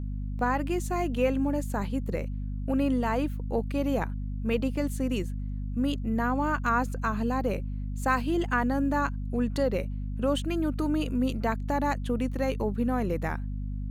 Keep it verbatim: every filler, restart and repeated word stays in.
ᱵᱟᱨᱜᱮᱥᱟᱭ ᱜᱮᱞ ᱢᱚᱲᱮ ᱥᱟᱹᱦᱤᱛ ᱨᱮ, ᱩᱱᱤ ᱞᱟᱭᱤᱯᱷ ᱳᱠᱮ ᱨᱮᱭᱟᱜ ᱢᱮᱰᱤᱠᱮᱞ ᱥᱤᱨᱤᱡᱽ ᱢᱤᱫ ᱱᱟᱣᱟ ᱟᱸᱥ ᱟᱦᱞᱟ ᱨᱮ ᱥᱟᱦᱤᱞ ᱟᱱᱚᱱᱫᱚ ᱟᱜ ᱩᱞᱴᱟᱹ ᱨᱮ ᱨᱳᱥᱱᱤ ᱧᱩᱛᱩᱢᱤᱡ ᱢᱤᱫ ᱰᱟᱠᱛᱟᱨ ᱟᱜ ᱪᱩᱨᱤᱛ ᱨᱮᱭ ᱚᱵᱷᱤᱱᱚᱭ ᱞᱮᱫᱟ ᱾